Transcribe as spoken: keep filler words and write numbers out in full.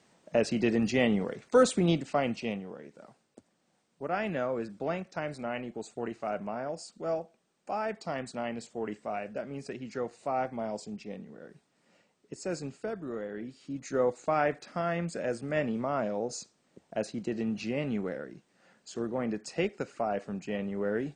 as he did in January. First, we need to find January, though. What I know is blank times nine equals forty-five miles. Well, five times nine is forty-five. That means that he drove five miles in January. It says in February he drove five times as many miles as he did in January. So we're going to take the five from January